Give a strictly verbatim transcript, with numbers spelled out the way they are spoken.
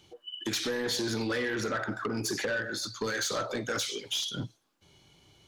experiences and layers that I can put into characters to play. So I think that's really interesting.